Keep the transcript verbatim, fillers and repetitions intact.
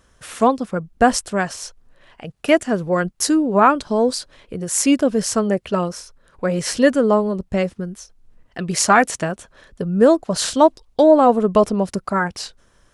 front of her best dress, and Kit had worn two round holes in the seat of his Sunday clothes, where he slid along on the pavement. And besides that, the milk was slopped all over the bottom of the cart.